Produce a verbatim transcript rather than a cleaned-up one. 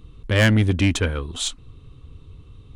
Spare me the details.